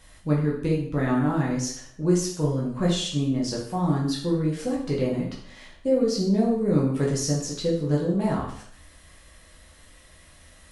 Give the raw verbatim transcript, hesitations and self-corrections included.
when her big brown eyes, wistful and questioning as a fawn's, were reflected in it, there was no room for the sensitive little mouth.